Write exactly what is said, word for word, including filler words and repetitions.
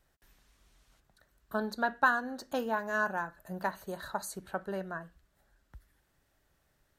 Ond mae band eang araf yn gallu achosi problemau.